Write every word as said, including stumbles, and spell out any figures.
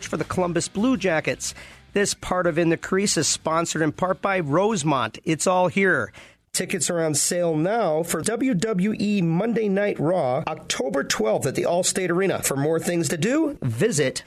for the Columbus Blue Jackets. This part of In the Crease is sponsored in part by Rosemont. It's all here. Tickets are on sale now for W W E Monday Night Raw, October twelfth at the Allstate Arena. For more things to do, visit